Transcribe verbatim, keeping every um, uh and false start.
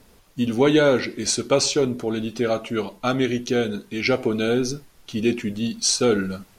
Il voyage et se passionne pour les littératures américaine et japonaise, qu'il étudie seul.